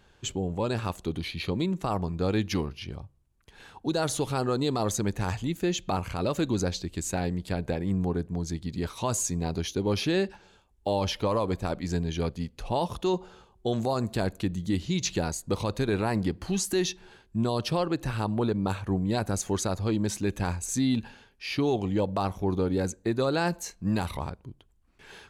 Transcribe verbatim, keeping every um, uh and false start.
به عنوان هفتاد و ششمین فرماندار جورجیا. او در سخنرانی مراسم تحلیفش برخلاف گذشته که سعی می‌کرد در این مورد موضع‌گیری خاصی نداشته باشه، آشکارا به تبعیض نژادی تاخت و عنوان کرد که دیگه هیچ کس به خاطر رنگ پوستش ناچار به تحمل محرومیت از فرصت‌هایی مثل تحصیل، شغل یا برخورداری از عدالت نخواهد بود.